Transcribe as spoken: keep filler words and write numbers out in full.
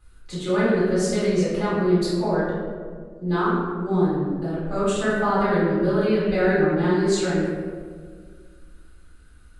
to join in the festivities at Count William's court, not one that approached her father in the ability of bearing or manly strength.